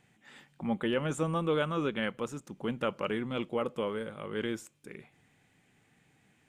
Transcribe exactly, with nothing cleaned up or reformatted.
Como que ya me están dando ganas de que me pases tu cuenta para irme al cuarto a ver, a ver este,